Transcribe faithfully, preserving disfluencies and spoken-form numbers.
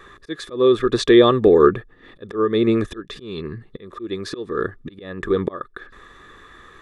Six fellows were to stay on board, and the remaining thirteen, including Silver, began to embark.